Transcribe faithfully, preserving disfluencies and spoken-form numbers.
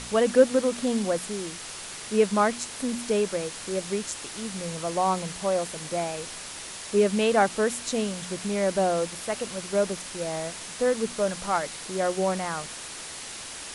What a good little king was he! We have marched since daybreak, we have reached the evening of a long and toilsome day. We have made our first change with Mirabeau, the second with Robespierre, the third with Bonaparte. We are worn out.